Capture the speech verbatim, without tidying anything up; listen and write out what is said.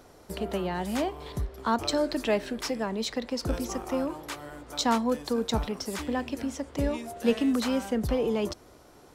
के तैयार है। आप चाहो तो ड्राई फ्रूट से गार्निश करके इसको पी सकते हो, चाहो तो चॉकलेट सिरप मिला के पी सकते हो, लेकिन मुझे ये सिंपल इलायची